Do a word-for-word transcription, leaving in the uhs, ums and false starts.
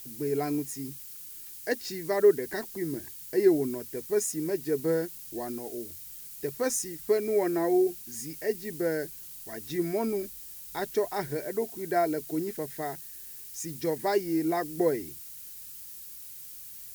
gbe la ŋuti. Etsi va ɖo ɖekakpui me eye wònɔ teƒe si medze be wòanɔ o. Teƒe si ƒe nuwɔnawo zi edzi be wòadzi mɔnu atsɔ ahe eɖokui ɖa le konyifafa si dzɔ va yi la gbɔe.